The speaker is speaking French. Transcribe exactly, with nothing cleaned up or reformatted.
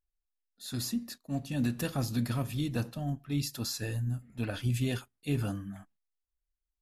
Ce site contient des terrasses de gravier datant Pléistocène, de la rivière Avon.